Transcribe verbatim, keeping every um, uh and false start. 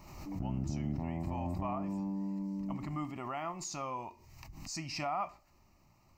One, two, three, four, five. And we can move it around, so C sharp,